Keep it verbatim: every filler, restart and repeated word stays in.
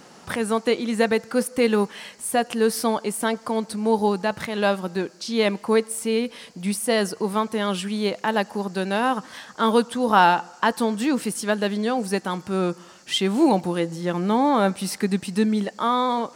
présenter Elisabeth Costello, sept leçons et cinquante moraux d'après l'œuvre de J M Coetzee du seize au vingt et un juillet à la Cour d'honneur. Un retour à, attendu au Festival d'Avignon où vous êtes un peu chez vous, on pourrait dire, non ? Puisque depuis deux mille un,